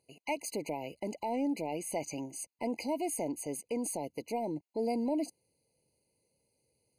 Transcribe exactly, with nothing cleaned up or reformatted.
extra dry and iron dry settings, and clever sensors inside the drum will then monitor